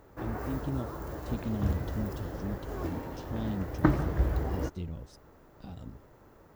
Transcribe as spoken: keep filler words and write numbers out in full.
I'm thinking of taking an alternative route and trying to avoid instead of um,